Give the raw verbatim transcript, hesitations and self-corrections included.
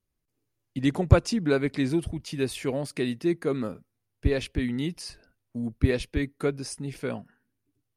Il est compatible avec les autres outils d'assurance qualité comme PHP Unit ou P H P Code Sniffer.